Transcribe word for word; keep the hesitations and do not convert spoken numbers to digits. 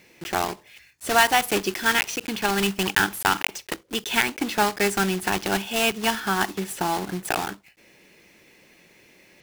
control. So as I said, you can't actually control anything outside, but you can control what goes on inside your head, your heart, your soul, and so on.